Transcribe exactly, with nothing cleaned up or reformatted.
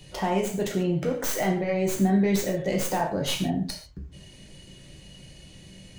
ties between books and various members of the establishment.